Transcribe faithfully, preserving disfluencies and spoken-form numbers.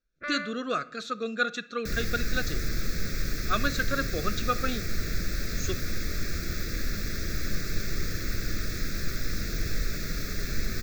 ଏତେ ଦୂରରୁ ଆକାଶ ଗଙ୍ଗାର ଚିତ୍ର ଉଠାଇ ପାରିଥିଲା ଯେ ଆମେ ସେଠାରେ ପହଞ୍ଚିବା ପାଇଁ